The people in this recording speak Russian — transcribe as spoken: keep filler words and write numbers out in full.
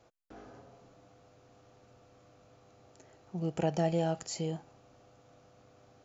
вы продали акцию